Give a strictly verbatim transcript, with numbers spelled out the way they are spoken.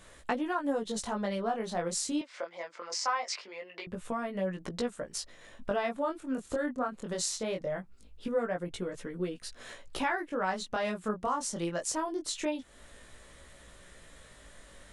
I do not know just how many letters I received from him from the science community before I noted the difference, but I have one from the third month of his stay there, he wrote every two or three weeks, characterized by a verbosity that sounded strange.